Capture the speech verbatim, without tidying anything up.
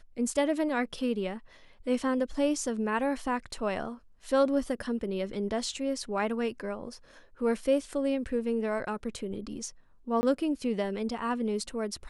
Instead of an Arcadia, they found a place of matter-of-fact toil, filled with a company of industrious, wide-awake girls who were faithfully improving their opportunities, while looking through them into avenues towards